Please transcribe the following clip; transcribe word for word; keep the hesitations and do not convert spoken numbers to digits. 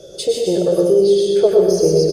Chieftain of these provinces